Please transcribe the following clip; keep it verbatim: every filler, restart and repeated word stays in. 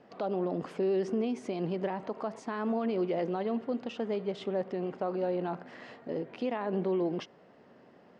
Tanulunk főzni, szénhidrátokat számolni, ugye ez nagyon fontos az Egyesületünk tagjainak, kirándulunk.